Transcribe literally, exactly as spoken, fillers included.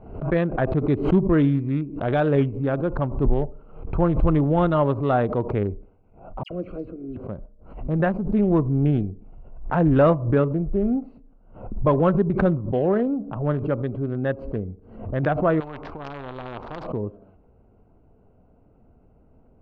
I took it super easy. I got lazy. I got comfortable. twenty twenty-one, I was like, okay, I want to try something different. And that's the thing with me. I love building things, but once it becomes boring, I want to jump into the next thing. And that's why you always try a lot of hustles.